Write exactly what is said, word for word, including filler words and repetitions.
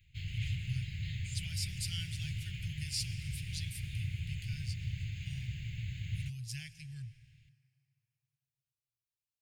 That's why sometimes like crypto gets so confusing for people because um, you know exactly where